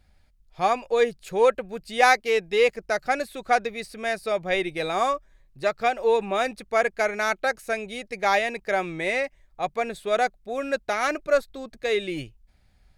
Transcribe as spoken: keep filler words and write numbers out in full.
हम ओहि छोट बुचियाकेँ देखि तखन सुखद विस्मयसँ भरि गेलहुँ जखन ओ मञ्च पर कर्नाटक सङ्गीत गायन क्रममे अपन स्वरक पूर्ण तान प्रस्तुत कयलीह।